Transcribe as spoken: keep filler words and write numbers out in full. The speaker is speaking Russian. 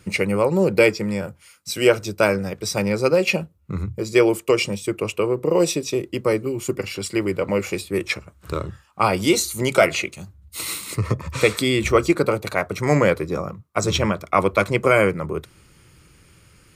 ничего не волнует, дайте мне сверхдетальное описание задачи, угу. я сделаю в точности то, что вы просите, и пойду супер счастливый домой в шесть вечера. Так. А есть вникальщики. Такие чуваки, которые такая, почему мы это делаем? А зачем это? А вот так неправильно будет.